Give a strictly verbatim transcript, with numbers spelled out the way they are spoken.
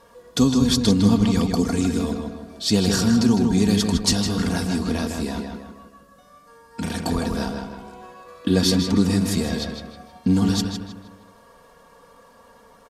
Todo esto no habría ocurrido si Alejandro hubiera escuchado Radio Gracia. Recuerda, las imprudencias no las...